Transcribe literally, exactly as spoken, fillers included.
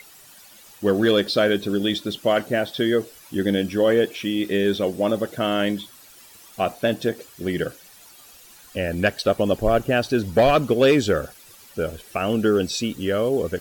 We're really excited to release this podcast to you. You're going to enjoy it. She is a one-of-a-kind, authentic leader. And next up on the podcast is Bob Glazer, the founder and C E O of